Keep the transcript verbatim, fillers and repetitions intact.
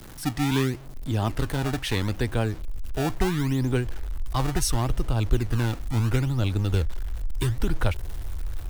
സിറ്റിയിലെ യാത്രക്കാരുടെ ക്ഷേമത്തെക്കാൾ ഓട്ടോ യൂണിയനുകൾ അവരുടെ സ്വാർത്ഥ താൽപര്യത്തിന് മുൻഗണന നൽകുന്നത് എന്തൊരു കഷ്ട